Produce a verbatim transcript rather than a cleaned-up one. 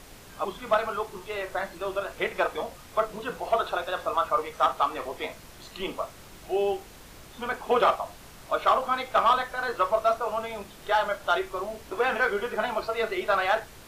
अब उसके बारे में लोग उनके फैंस इधर उधर हेट करते हो, बट मुझे बहुत अच्छा लगता है जब सलमान शाहरुख एक साथ सामने होते हैं स्क्रीन पर, वो उसमें मैं खो जाता हूँ। और शाहरुख खान एक कमाल एक्टर है, जबरदस्त है, उन्होंने क्या मैं तारीफ करूँ। तो भैया मेरा वीडियो दिखाने का मकसद ऐसे यही था ना यार